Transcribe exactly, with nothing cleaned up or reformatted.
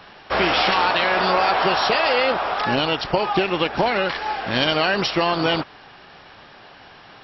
Shot in off the save, and it's poked into the corner, and Armstrong then